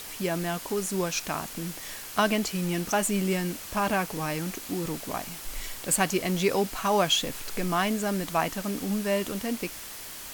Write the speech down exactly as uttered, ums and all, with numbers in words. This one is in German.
vier Mercosur-Staaten, Argentinien, Brasilien, Paraguay und Uruguay. Das hat die N G O PowerShift gemeinsam mit weiteren Umwelt- und Entwicklungs